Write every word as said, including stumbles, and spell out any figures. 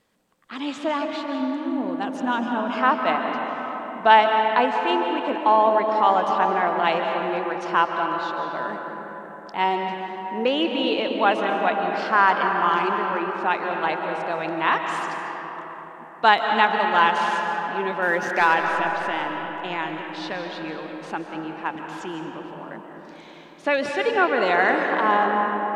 And I said, actually, no, that's not how it happened. But I think we can all recall a time in our life when we were tapped on the shoulder. And maybe it wasn't what you had in mind or where you thought your life was going next, but nevertheless, universe, God steps in and shows you something you haven't seen before. So I was sitting over there, um,